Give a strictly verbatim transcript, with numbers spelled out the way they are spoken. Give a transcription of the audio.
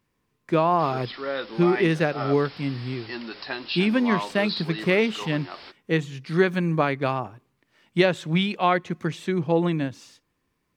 God who is at work in you. In Even your sanctification is driven by God. Yes, we are to pursue holiness.